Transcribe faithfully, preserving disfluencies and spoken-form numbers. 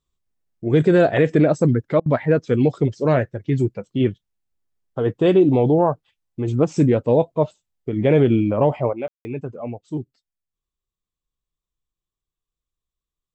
وغير كده عرفت ان هي اصلا بتكبر حتت في المخ مسؤوله عن التركيز والتفكير. فبالتالي الموضوع مش بس بيتوقف في الجانب الروحي والنفسي ان انت تبقى مبسوط.